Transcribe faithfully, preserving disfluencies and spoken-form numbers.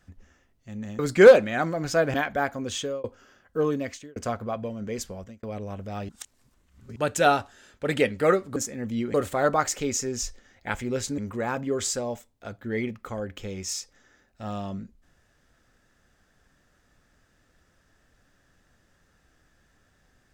And, and it was good, man. I'm, I'm excited to have Matt back on the show early next year to talk about Bowman baseball. I think he'll add a lot of value. But uh, but again, go to, go to this interview, go to Firebox Cases after you listen and grab yourself a graded card case. Um,